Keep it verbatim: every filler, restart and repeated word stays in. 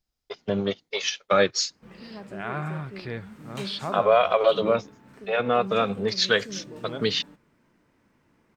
Nämlich die Schweiz. Ja, sind wir uns ja, okay. okay. Ja, Gut. schade. Aber, aber du warst sehr nah dran. Nicht schlecht. Hat Ne? mich